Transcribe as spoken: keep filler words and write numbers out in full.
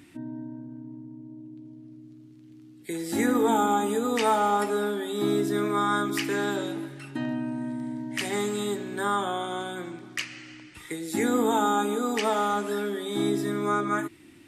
'Cause you are, you are the reason why I'm still hanging on. 'Cause you are, you are the reason why my